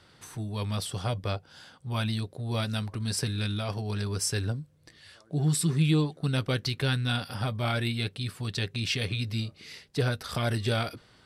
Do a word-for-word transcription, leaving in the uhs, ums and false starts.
wa masahaba waliokuwa na mtume sallallahu alaihi wasallam. kuhusu hiyo kunapatikana habari ya kifo cha kishahidi cha Kharija